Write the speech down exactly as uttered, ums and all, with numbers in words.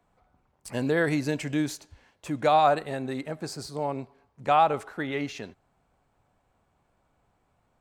And there he's introduced to God, and the emphasis is on God of creation.